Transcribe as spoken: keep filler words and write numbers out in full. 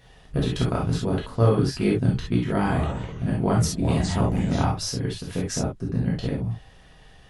But he took off his wet clothes, gave them to be dried, and at once began helping the officers to fix up the dinner table.